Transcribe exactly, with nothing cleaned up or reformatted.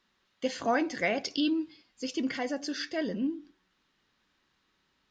Der Freund rät ihm, sich dem Kaiser zu stellen.